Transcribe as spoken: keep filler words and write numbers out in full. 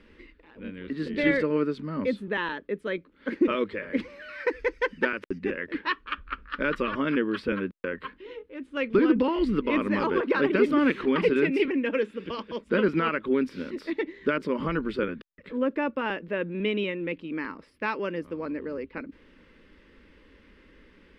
And then there's it just juiced all over this mouse. It's that. It's like... Okay. That's a dick. That's a hundred percent a dick. It's like look one, at the balls at the bottom of oh it. God, like that's not a coincidence. I didn't even notice the balls. That is not a coincidence. That's a hundred percent a dick. Look up uh, the Minnie and Mickey Mouse. That one is the one that really kind of.